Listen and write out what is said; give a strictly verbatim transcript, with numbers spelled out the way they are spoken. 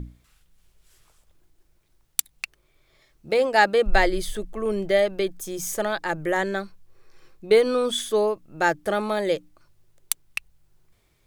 Benga be bali sukulu nde beti sran a blanan, be nu so ba tranman lɛ.